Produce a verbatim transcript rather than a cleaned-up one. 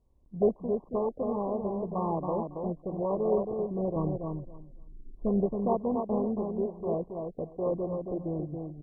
This is spoken of in the Bible as the waters of Merom. From the southern end of this lake that Jordan begins.